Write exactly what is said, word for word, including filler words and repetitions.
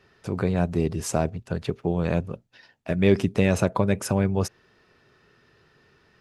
tu ganhar deles, sabe? Então, tipo, é, é meio que tem essa conexão emocional